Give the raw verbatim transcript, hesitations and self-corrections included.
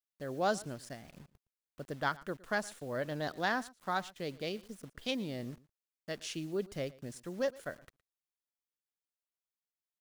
There was no saying, but the doctor pressed for it, and at last Crossjay gave his opinion that she would take Mister Whitford.